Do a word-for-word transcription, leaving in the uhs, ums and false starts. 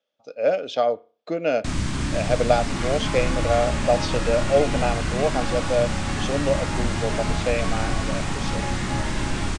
Uh, zou kunnen uh, hebben laten doorschemeren dat ze de overname door gaan zetten zonder approval van de C M A en de F T C.